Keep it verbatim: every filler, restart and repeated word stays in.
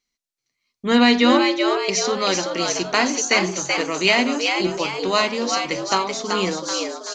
Nueva York es uno de los principales centros ferroviarios y portuarios de Estados Unidos.